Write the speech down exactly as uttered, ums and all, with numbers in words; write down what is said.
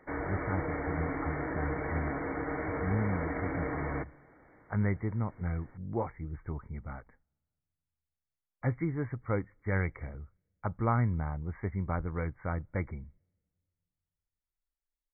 recited couldn't understand anything. His meaning was hidden from them, and they did not know what he was talking about. As Jesus approached Jericho, a blind man was sitting by the roadside begging.